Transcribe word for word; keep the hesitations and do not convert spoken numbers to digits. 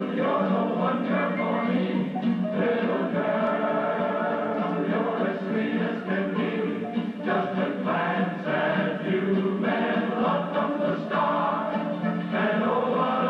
You're the wonder for me, little girl. You're as sweet as can be. Just a glance at you meant love from the start. And oh, what